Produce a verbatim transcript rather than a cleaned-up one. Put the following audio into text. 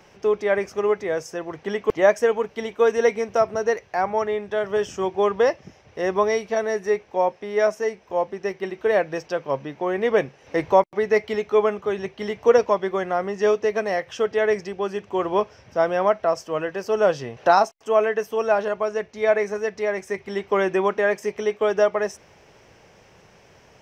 তো টিআরএক্স করবো, টিআরএক্সের উপর ক্লিক টিআরএক্সের উপর ক্লিক করে দিলে কিন্তু আপনাদের এমন ইন্টারফেস শো করবে এবং এইখানে যে কপি আছে এই কপিতে ক্লিক করে অ্যাড্রেসটা কপি করে নেবেন। এই কপিতে ক্লিক করবেন, ক্লিক করে কপি করে না। আমি যেহেতু এখানে একশো টিআরএক্স ডিপোজিট করব, তো আমি আমার ট্রাস্ট ওয়ালেটে চলে আসি। ট্রাস্ট ওয়ালেটে চলে আসার পর যে টিআরএক্স আছে টিআরএক্সে ক্লিক করে দেবো। টিআরএক্সে ক্লিক করে দেওয়ার পরে